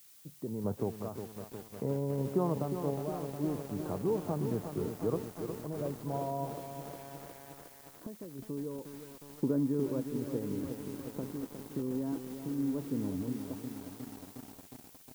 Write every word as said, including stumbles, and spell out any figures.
行ってみましょうか。えー、今日の担当は植木和夫さんです。よろしくお願いします。会社で数曜不願中和中世に作中や新和紙の文化